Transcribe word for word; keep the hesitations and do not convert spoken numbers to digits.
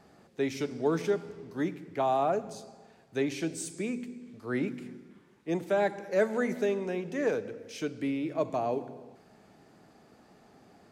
They should worship Greek gods. They should speak Greek. In fact, everything they did should be about